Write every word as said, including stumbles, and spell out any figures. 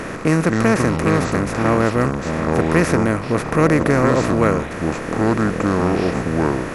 In the present instance, however, the prisoner was prodigal of wealth.